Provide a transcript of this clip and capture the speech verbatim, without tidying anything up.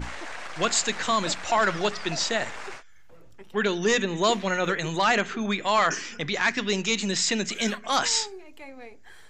What's to come is part of what's been said. We're to live and love one another in light of who we are and be actively engaging the sin that's in us.